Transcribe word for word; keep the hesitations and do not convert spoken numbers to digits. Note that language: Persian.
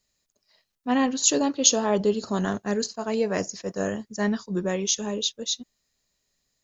من عروس شدم که شوهرداری کنم. عروس فقط یه وظیفه داره. زن خوبی برای شوهرش باشه.